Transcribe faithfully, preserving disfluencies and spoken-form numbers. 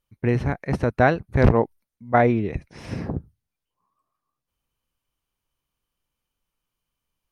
Empresa estatal Ferrobaires.